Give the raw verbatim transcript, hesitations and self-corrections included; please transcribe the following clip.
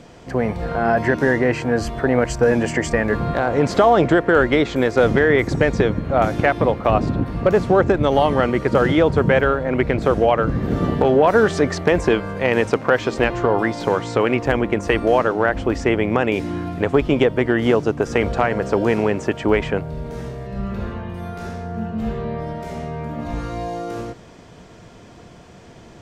Between. Uh, drip irrigation is pretty much the industry standard. Uh, installing drip irrigation is a very expensive uh, capital cost, but it's worth it in the long run because our yields are better and we conserve water. Well, water's expensive and it's a precious natural resource, so anytime we can save water, we're actually saving money, and if we can get bigger yields at the same time, it's a win-win situation.